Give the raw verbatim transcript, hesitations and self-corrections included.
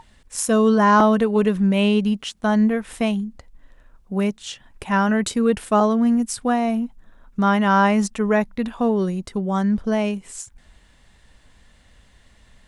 so loud it would have made each thunder faint, which, counter to it following its way, mine eyes directed wholly to one place.